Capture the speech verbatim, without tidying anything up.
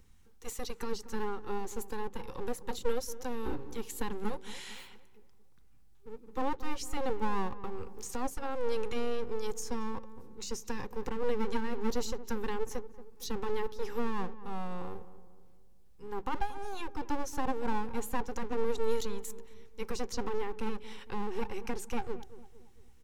Ty jsi říkala, že teda, uh, se staráte i o bezpečnost uh, těch serverů. Pamatuješ si, nebo um, stalo se vám někdy něco, že jste jako opravdu nevěděli, jak vyřešit to v rámci třeba nějakého uh, napadení jako toho servera, jestli je to takhle možný říct, jakože třeba nějaký uh, hackerský